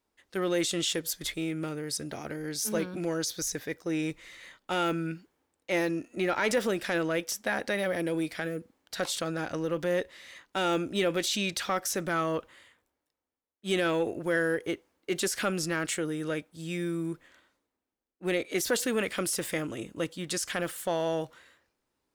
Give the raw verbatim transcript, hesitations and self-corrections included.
the relationships between mothers and daughters, mm-hmm. like more specifically. Um, and, you know, I definitely kind of liked that dynamic. I know we kind of touched on that a little bit, um, you know, but she talks about, you know, where it, it just comes naturally, like you, when it, especially when it comes to family, like you just kind of fall